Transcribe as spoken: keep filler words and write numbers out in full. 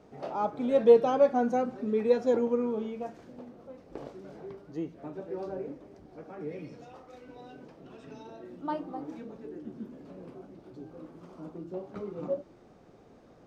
आपके लिए बेताब है खान साहब, मीडिया से रूबरू होइएगा जी। Mic mic